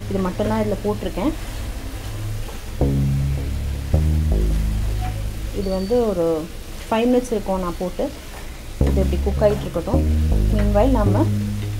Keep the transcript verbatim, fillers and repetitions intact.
இது மட்டும் தான் இதில் போட்டிருக்கேன். இது வந்து ஒரு ஃபைவ் மினிட்ஸ் இருக்கும் நான் போட்டு. இது இப்படி குக் ஆகிட்டு இருக்கட்டும். மீன்வைல் நம்ம